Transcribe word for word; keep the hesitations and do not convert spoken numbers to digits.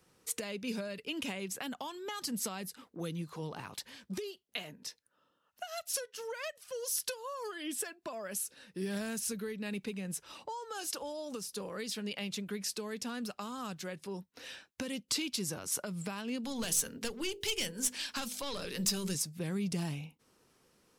Stay, be heard in caves and on mountainsides when you call out. The end. That's a dreadful story, said Boris. Yes, agreed Nanny Piggins. Almost all the stories from the ancient Greek story times are dreadful. But it teaches us a valuable lesson that we Piggins have followed until this very day.